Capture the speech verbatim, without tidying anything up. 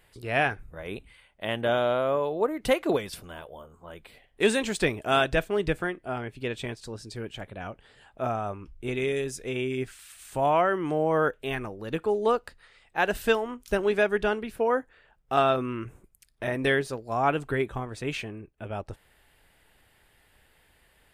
Yeah. Right? And uh, what are your takeaways from that one? Like, it was interesting. Uh, definitely different. Um, if you get a chance to listen to it, check it out. Um, it is a far more analytical look at a film than we've ever done before. Um, and there's a lot of great conversation about the